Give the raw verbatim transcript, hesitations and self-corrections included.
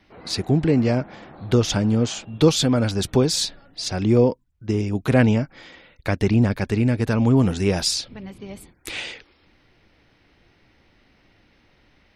Se cumplen ya dos años, dos semanas después salió de Ucrania Caterina. Caterina, ¿qué tal? Muy buenos días. Buenos días.